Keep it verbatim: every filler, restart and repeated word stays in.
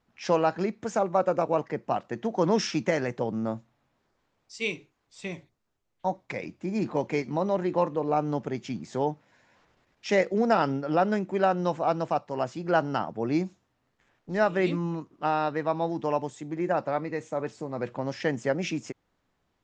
c'ho la clip salvata da qualche parte. Tu conosci Teleton? Sì, sì. Ok, ti dico che, ma non ricordo l'anno preciso. C'è un anno, l'anno in cui l'hanno, hanno fatto la sigla a Napoli. Noi Sì. avremmo- avevamo avuto la possibilità tramite questa persona per conoscenze e amicizie